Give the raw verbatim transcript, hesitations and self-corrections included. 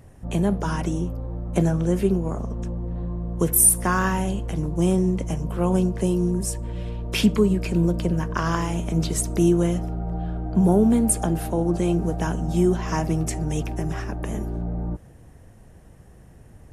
in a body, in a living world, with sky and wind and growing things, people you can look in the eye and just be with, moments unfolding without you having to make them happen.